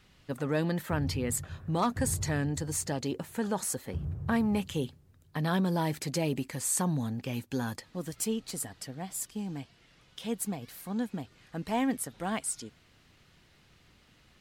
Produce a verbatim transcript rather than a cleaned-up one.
of the Roman frontiers, Marcus turned to the study of philosophy. I'm Nikki, and I'm alive today because someone gave blood. Well, the teachers had to rescue me. Kids made fun of me, and parents of bright students.